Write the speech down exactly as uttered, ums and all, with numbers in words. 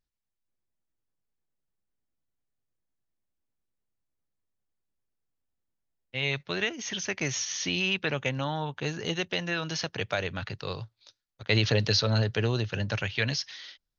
Eh, podría decirse que sí, pero que no, que es- es depende de dónde se prepare más que todo. Porque hay diferentes zonas del Perú, diferentes regiones.